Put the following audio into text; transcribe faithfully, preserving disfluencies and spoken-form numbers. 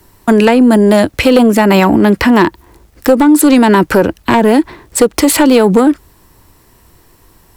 मोनलाय मोननो फेलें जानायाव नोंथाङा गोबां जुरिमानाफोर आरो जोबथेसालियावबो